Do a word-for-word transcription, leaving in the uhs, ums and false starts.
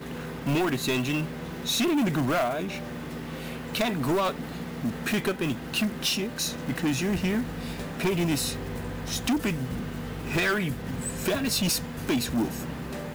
Mortis engine, sitting in the garage. Can't go out and pick up any cute chicks because you're here painting this stupid, hairy fantasy space wolf.